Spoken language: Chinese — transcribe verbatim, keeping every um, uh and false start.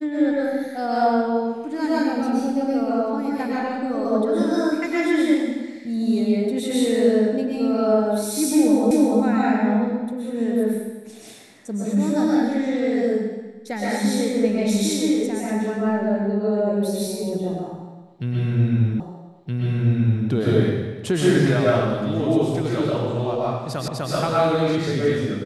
是呃，不知道你有没有听过那个荒野大镖客？我觉得它就是以就是那个西部农村文化，然后就是怎么说呢，就是展示美式价值观的一个游戏，我觉得。嗯嗯，对，确实是这样的。如果从这个角度说的话，你想，你想，它的这个历史背景。